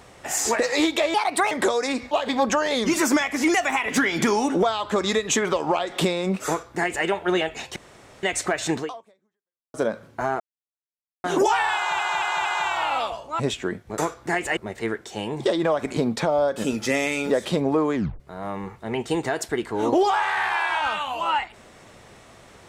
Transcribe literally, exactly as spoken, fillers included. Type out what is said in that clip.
He, he had a dream, Cody. Black people dream. You just mad because you never had a dream, dude. Wow, Cody, you didn't choose the right king. Well, guys, I don't really... Next question, please. Okay. President. Uh... Wow! History. Well, guys, I... My favorite king? Yeah, you know, like a King Tut. King James. Yeah, King Louis. Um, I mean, King Tut's pretty cool. Wow!